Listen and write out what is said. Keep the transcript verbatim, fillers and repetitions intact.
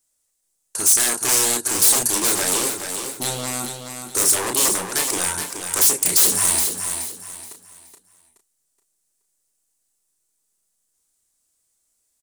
Thực ra tôi thường xuyên thấy điều đấy, nhưng tôi giấu đi bằng cách là tôi sẽ kể chuyện hài.